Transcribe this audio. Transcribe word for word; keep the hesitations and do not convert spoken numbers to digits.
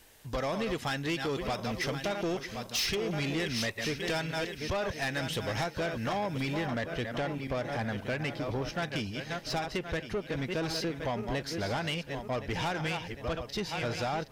Barauni refinery के उत्पादन क्षमता को छह मिलियन मैट्रिक टन पर एनएम से बढ़ाकर नौ मिलियन मैट्रिक टन पर एनएम करने की घोषणा की। साथ ही पेट्रोकेमिकल्स कॉम्प्लेक्स लगाने और बिहार में पच्चीस हजार